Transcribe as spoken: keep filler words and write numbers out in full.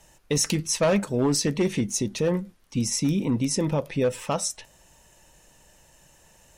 Es gibt zwei große Defizite, die Sie in diesem Papier fast